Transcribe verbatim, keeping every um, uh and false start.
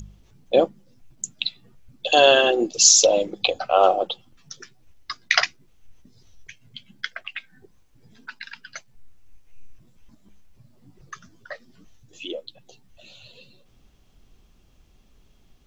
Yep. And the same we can add